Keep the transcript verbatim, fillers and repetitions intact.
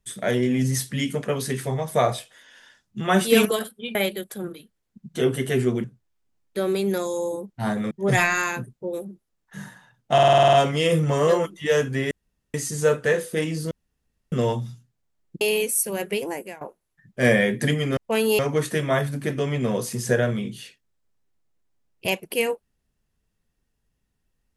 Aí eles explicam pra você de forma fácil. Mas E tem eu gosto de Idle também. que- o que que é jogo. Dominó, Ah, não. buraco. A minha irmã, um Eu... dia desses, até fez um nó. Isso é bem legal. É, Triminó Conhe... eu gostei mais do que Dominó, sinceramente. É porque eu